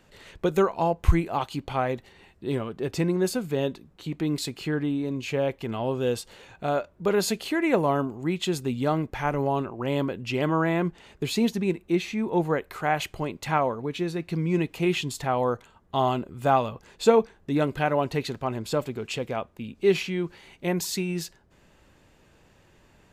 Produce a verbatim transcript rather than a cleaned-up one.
But they're all preoccupied, you know, attending this event, keeping security in check and all of this. Uh, but a security alarm reaches the young Padawan Ram Jamaram. There seems to be an issue over at Crash Point Tower, which is a communications tower on Valo. So the young Padawan takes it upon himself to go check out the issue and sees